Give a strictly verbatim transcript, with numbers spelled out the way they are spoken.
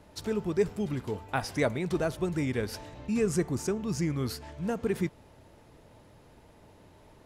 pelo poder público, hasteamento das bandeiras e execução dos hinos na Prefeitura.